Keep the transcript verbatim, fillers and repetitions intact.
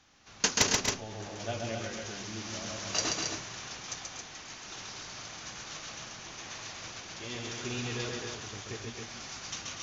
I've never actually used that. Again, clean it up with some